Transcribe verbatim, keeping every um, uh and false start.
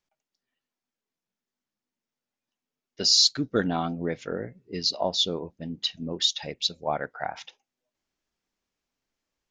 The Scuppernong River is also open to most types of watercraft.